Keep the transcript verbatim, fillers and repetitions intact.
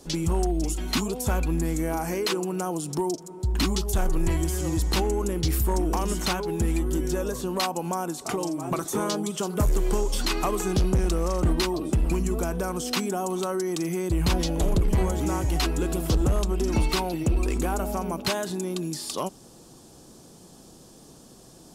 be hoes. You the type of nigga I hated when I was broke. You the type of nigga see this pole and be froze. I'm the type of nigga get jealous and rob him out his clothes. By the time you jumped off the porch, I was in the middle of the road. When you got down the street, I was already headed home. On the porch knocking, looking for love, but it was gone. Thank God I found my passion in these songs.